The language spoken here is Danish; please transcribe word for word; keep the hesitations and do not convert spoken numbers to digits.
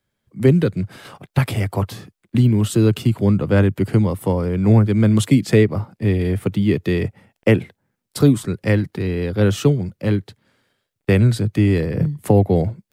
venter den. Og der kan jeg godt lige nu sidde og kigge rundt og være lidt bekymret for øh, nogle af dem, man måske taber, øh, fordi at øh, alt trivsel, alt øh, relation, alt dannelse, det øh, mm. foregår